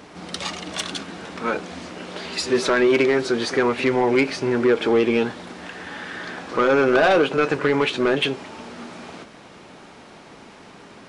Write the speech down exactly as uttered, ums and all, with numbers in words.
But he's been starting to eat again, so just give him a few more weeks and he'll be up to weight again. But other than that, there's nothing pretty much to mention.